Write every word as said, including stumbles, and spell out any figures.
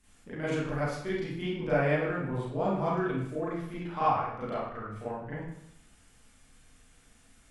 It measured perhaps fifty feet in diameter and was one hundred forty feet high, the doctor informed me.